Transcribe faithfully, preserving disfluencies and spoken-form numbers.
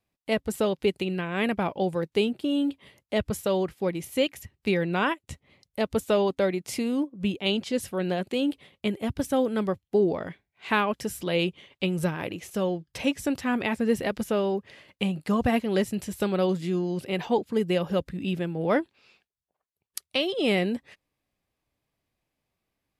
Episode fifty-nine about overthinking. Episode forty-six, fear not. Episode thirty-two, be anxious for nothing. And episode number four, how to slay anxiety. So take some time after this episode and go back and listen to some of those jewels, and hopefully they'll help you even more. And